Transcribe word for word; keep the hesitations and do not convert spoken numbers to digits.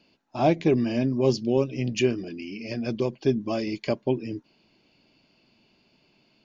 Ackermann was born in Germany and adopted by a couple in